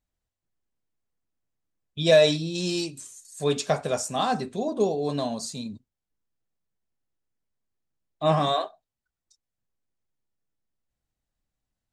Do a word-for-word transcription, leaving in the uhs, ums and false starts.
E aí foi de carteira assinada e tudo, ou não, assim? Aham.